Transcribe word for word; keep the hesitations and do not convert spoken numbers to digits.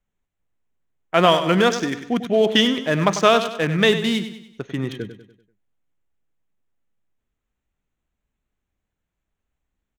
Ah non, le mien c'est footwalking and massage and maybe definition.